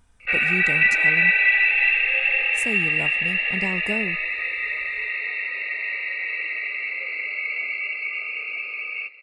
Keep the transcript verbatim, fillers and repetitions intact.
But you don't tell him. Say you love me, and I'll go.